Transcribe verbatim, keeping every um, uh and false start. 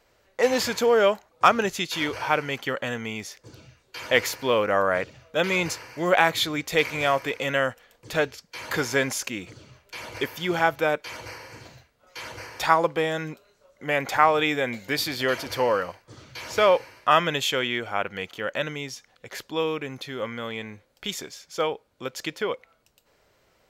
In this tutorial, I'm going to teach you how to make your enemies explode, alright? That means we're actually taking out the inner Ted Kaczynski. If you have that Taliban mentality, then this is your tutorial. So, I'm going to show you how to make your enemies explode into a million pieces. So, let's get to it.